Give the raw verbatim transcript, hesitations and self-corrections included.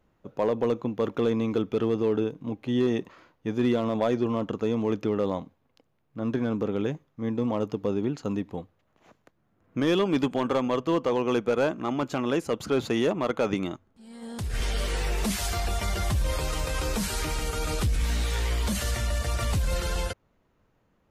பளபளக்கும் பற்களை நீங்கள் பெறுவதோடு முக்கிய எதிரியான வாய் துர்நாற்றத்தையும் ஒழித்துவிடலாம். நன்றி நண்பர்களே, மீண்டும் அடுத்த பதிவில் சந்திப்போம். மேலும் இது போன்ற மருத்துவ தகவல்களை பெற நம்ம சேனலை சப்ஸ்கிரைப் செய்ய மறக்காதீங்க.